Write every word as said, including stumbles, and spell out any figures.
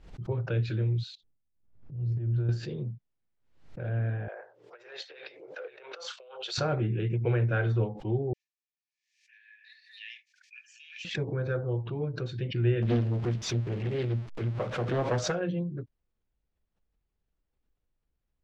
Importante ler uns, uns livros assim. É, mas ele, ele, tem muita- ele tem muitas fontes, sabe? Aí tem comentários do autor. Tem um comentário do autor, então você tem que ler ali uma coisa de cinco ele, ele fa- fala uma passagem,